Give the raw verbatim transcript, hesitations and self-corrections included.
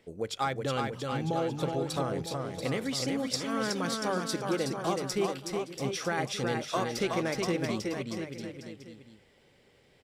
which I've which done, I've done multiple times. times. And every single and every time, time I started to get an uptick in traction and uptick in activity.